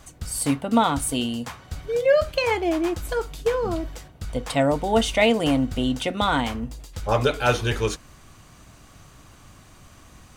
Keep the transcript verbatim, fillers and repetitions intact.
Super Marcy. Look at it, it's so cute. The terrible Australian B. Jermaine. I'm the As Nicholas.